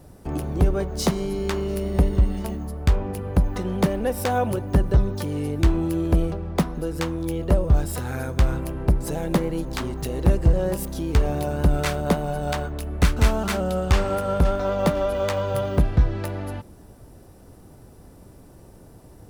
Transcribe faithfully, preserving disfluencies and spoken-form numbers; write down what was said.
in yi bacci tunda na samu ta damke ni ba zan yi da wasa ba zan rike ta da gaskiya.